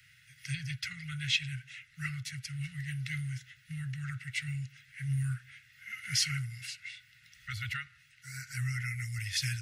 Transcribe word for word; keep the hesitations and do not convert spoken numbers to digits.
the, the total initiative relative to what we're going to do with more Border Patrol and more asylum officers. President Trump? I really don't know what he said.